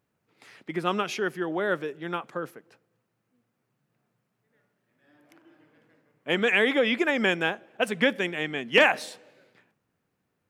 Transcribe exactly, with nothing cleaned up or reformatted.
Because I'm not sure if you're aware of it, you're not perfect. Amen. There you go. You can amen that. That's a good thing to amen. Yes.